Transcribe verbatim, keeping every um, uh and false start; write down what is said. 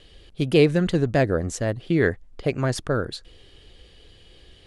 He gave them to the beggar and said, "Here, take my spurs."